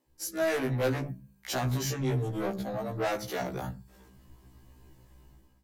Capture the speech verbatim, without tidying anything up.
نیاریم، ولی چند تاشون یه میلیارد تومن هم رد کردن.